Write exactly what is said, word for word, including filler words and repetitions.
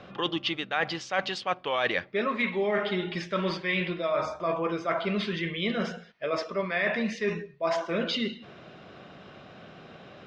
produtividade satisfatória. Pelo vigor que, que estamos vendo das lavouras aqui no sul de Minas, elas prometem ser bastante